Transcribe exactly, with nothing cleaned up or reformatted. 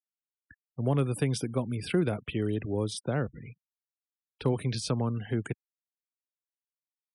And one of the things that got me through that period was therapy. Talking to someone who could